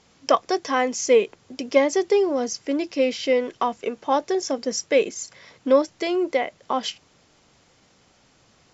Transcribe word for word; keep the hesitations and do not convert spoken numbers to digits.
Doctor Tan said the gazetting was vindication of importance of the space, noting that Aus-